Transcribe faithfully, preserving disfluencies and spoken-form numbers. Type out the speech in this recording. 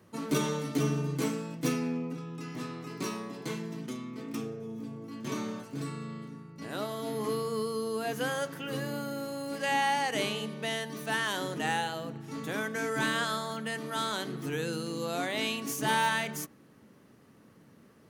Oh, who has a clue that ain't been found out, turned around and run through, or ain't sight